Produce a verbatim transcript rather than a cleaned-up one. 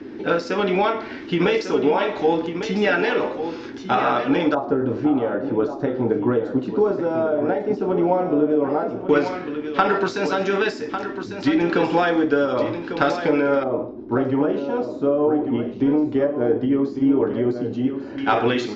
Uh, seventy-one, he makes a wine called Tignanello, uh, named after the vineyard he was taking the grapes, which it was uh, in nineteen seventy-one, believe it or not, it was one hundred percent Sangiovese. Didn't comply with the Tuscan uh, regulations, so it didn't get a D O C or D O C G appellation.